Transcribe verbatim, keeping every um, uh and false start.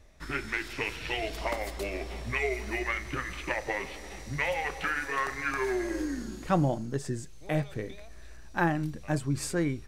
It makes us so powerful, no human can stop us, not even you! Come on, this is epic. And as we see